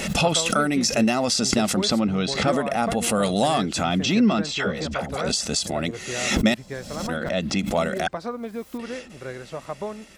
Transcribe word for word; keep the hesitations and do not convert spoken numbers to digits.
post-earnings analysis now from someone who has covered Apple for a long time. Gene Munster is back with us this morning, manager at Deepwater.